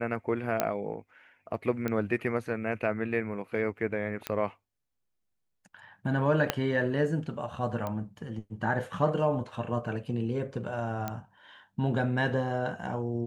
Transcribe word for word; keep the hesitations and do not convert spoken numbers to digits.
ان انا اكلها، او اطلب من والدتي مثلا انها تعمل لي الملوخيه وكده يعني بصراحه. انا بقول لك هي لازم تبقى خضرة مت... انت عارف خضرة ومتخرطة، لكن اللي هي بتبقى مجمدة او